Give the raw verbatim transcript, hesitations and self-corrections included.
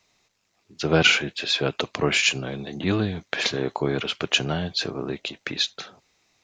Завершується свято Прощеної неділею, після якої розпочинається Великий піст.